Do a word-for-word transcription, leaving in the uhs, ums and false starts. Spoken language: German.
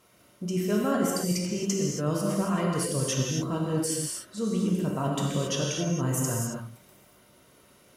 Die Firma ist Mitglied im Börsenverein des Deutschen Buchhandels sowie im Verband Deutscher Tonmeister.